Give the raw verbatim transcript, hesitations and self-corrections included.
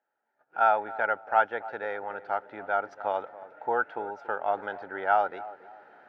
Uh, we've got a project today I want to talk to you about. It's called Core Tools for Augmented Reality.